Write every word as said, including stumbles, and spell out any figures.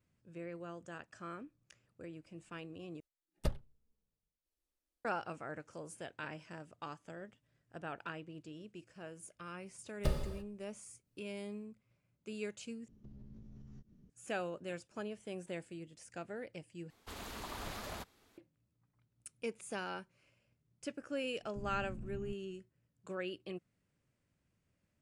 verywell dot com, where you can find me, and you of articles that I have authored about I B D, because I started doing this in the year two. So there's plenty of things there for you to discover if you. It's uh, typically a lot of really great information.